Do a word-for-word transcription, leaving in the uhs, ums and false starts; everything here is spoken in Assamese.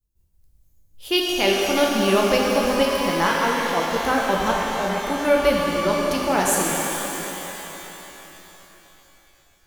সেই খেলখনত নিৰপেক্ষভাৱে খেলা আৰু সততাৰ অভাৱ সম্পূৰ্ণৰূপে বিৰক্তিকৰ আছিল।